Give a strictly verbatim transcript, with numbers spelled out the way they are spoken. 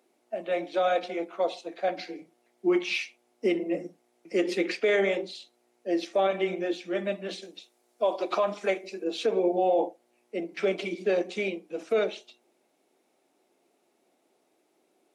and anxiety across the country, which in its experience is finding this reminiscent of the conflict of the Civil War in twenty thirteen, the first